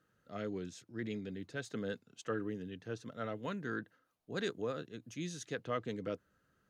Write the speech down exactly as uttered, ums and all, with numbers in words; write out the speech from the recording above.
I was reading the New Testament, started reading the New Testament, and I wondered what it was. It, Jesus kept talking about